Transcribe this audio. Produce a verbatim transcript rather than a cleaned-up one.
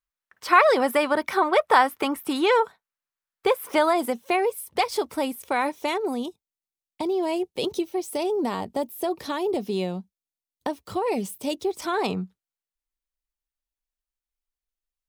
Charlie was able to come with us thanks to you. This villa is a very special place for our family. Anyway, thank you for saying that. That's so kind of you. Of course, take your time.